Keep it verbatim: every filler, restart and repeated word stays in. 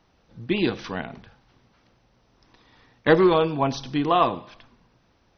Be a friend. Everyone wants to be loved.